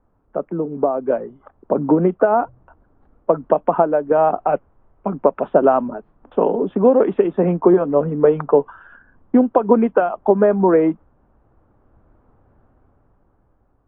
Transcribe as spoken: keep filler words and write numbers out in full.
tatlong bagay: paggunita, pagpapahalaga, at pagpapasalamat. So siguro isa-isahin ko yun, no? Himayin ko. Yung paggunita, commemorate